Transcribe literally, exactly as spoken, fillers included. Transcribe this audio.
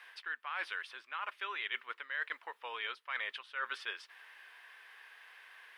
Master Advisors is not affiliated with American Portfolios Financial Services.